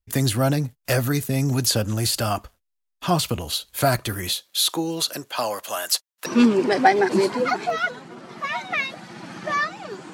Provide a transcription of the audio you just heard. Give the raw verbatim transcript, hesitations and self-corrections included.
things running, everything would suddenly stop. Hospitals, factories, schools, and power plants.